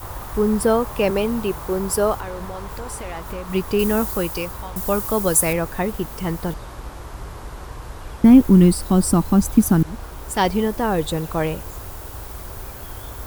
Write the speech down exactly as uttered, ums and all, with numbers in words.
পুঞ্জ, Cayman দ্বীপপুঞ্জ আৰু মণ্টচেৰাটে ব্ৰিটেইনৰ সৈতে সম্পৰ্ক বজাই ৰখাৰ সিদ্ধান্ত লয়। ঊনৈছশ ছষষ্ঠি চনত স্বাধীনতা অৰ্জন কৰে।